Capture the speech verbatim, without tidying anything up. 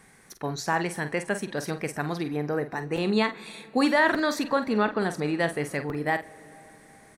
responsables ante esta situación que estamos viviendo de pandemia, cuidarnos y continuar con las medidas de seguridad